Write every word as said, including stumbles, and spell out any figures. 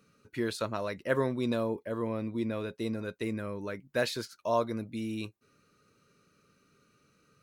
appear somehow. Like everyone we know, everyone we know that they know that they know. Like that's just all gonna be